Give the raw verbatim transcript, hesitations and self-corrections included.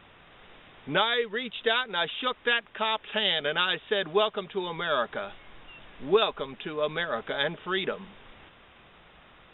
And I reached out and I shook that cop's hand and I said, welcome to America. Welcome to America and freedom.